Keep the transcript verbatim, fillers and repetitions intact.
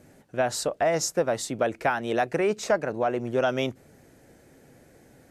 verso est, verso i Balcani e la Grecia, graduale miglioramento